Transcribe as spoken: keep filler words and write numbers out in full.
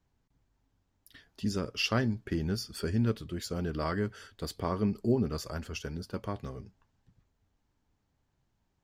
Dieser „Schein-Penis“ verhindert durch seine Lage das Paaren ohne das Einverständnis der Partnerin.